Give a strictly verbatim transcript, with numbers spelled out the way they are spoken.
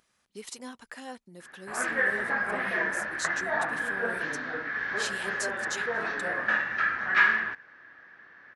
lifting up a curtain of closely woven vines which drooped before it. She entered the chapel door.